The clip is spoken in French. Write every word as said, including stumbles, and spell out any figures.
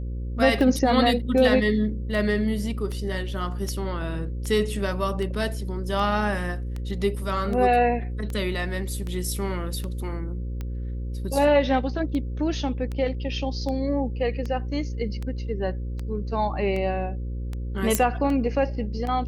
Ouais, Ouais, et puis comme tout c'est le un monde écoute la algorithme. même, la même musique au final, j'ai l'impression. euh, Tu sais, tu vas voir des potes, ils vont te dire, ah, euh, j'ai découvert un nouveau truc. Ouais, En fait, t'as eu la même suggestion euh, sur ton Spotify. ouais, j'ai l'impression qu'ils push un peu quelques chansons ou quelques artistes et du coup tu les as tout le temps. Et euh, Ouais, Mais c'est par contre, des fois c'est bien